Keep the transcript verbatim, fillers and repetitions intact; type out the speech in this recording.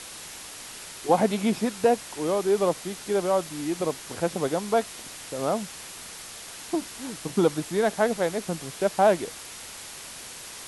واحد يجي يشدك ويقعد يضرب فيك كده، بيقعد يضرب بخشبه جنبك، تمام. ملبسينك حاجه في عينيك فانت مش شايف حاجه.